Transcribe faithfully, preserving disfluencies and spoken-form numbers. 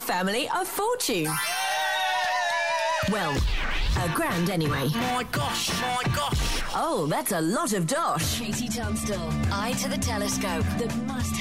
Family of Fortune. Well, a grand anyway. My gosh, my gosh. Oh, that's a lot of dosh. Katie Tunstall, Eye to the Telescope, the must